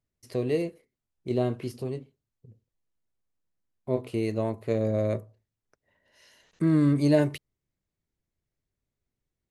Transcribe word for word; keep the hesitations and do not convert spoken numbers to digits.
Pistolet. Il a un pistolet. Ok, donc, euh, hmm, il a un